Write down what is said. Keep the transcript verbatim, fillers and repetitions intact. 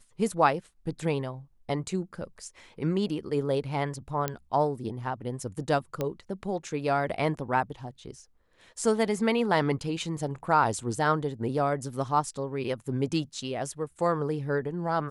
His wife, Petrino, and two cooks immediately laid hands upon all the inhabitants of the dovecote, the poultry yard, and the rabbit hutches, so that as many lamentations and cries resounded in the yards of the hostelry of the Medici as were formerly heard in Rome.